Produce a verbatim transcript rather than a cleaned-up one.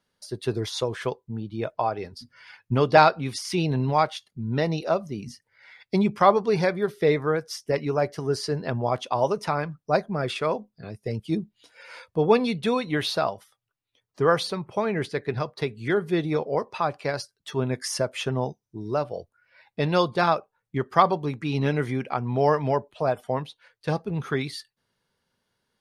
to their social media audience. No doubt you've seen and watched many of these, and you probably have your favorites that you like to listen and watch all the time, like my show, and I thank you. But when you do it yourself, there are some pointers that can help take your video or podcast to an exceptional level. And no doubt you're probably being interviewed on more and more platforms to help increase